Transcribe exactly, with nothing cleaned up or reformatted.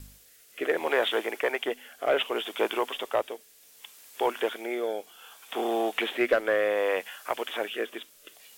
Και δεν είναι μόνο η Άσλα, γενικά είναι και άλλες σχολές του κέντρου, όπως το κάτω Πολυτεχνείο, που κλειστήκαν από τις αρχές της